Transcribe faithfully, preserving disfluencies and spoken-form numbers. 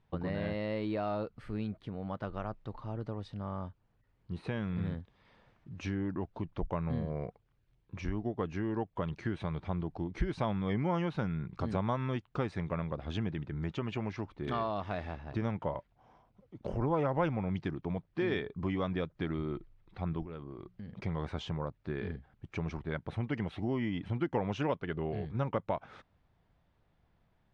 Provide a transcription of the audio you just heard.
ね。ね、いや雰囲気もまたガラッと変わるだろうしな。にせんじゅうろくとかのじゅうごかじゅうろくかに Q さんの単独 Q さんの エムワン 予選かザマンのいっかい戦かなんかで初めて見てめちゃめちゃ面白くて、あ、はいはいはい、でなんかこれはやばいものを見てると思って、うん、ブイワン でやってる単独ライブ見学させてもらって、うん、めっちゃ面白くて、やっぱその時もすごいその時から面白かったけど、うん、なんかやっぱ